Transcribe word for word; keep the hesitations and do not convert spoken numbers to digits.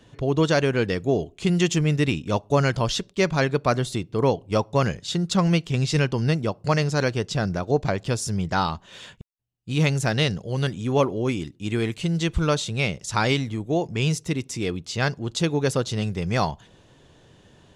보도자료를 내고 퀸즈 주민들이 여권을 더 쉽게 발급받을 수 있도록 여권을 신청 및 갱신을 돕는 여권 행사를 개최한다고 밝혔습니다. 이 행사는 오늘 이월 오일 일요일 퀸즈 플러싱의 사일육오 메인스트리트에 위치한 우체국에서 진행되며